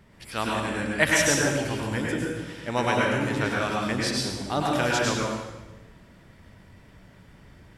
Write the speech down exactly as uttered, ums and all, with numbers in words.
Ik ga maar een echt stempeltje van de gemeente. En wat wij daar doen is wij vragen mensen om aan te kruisen.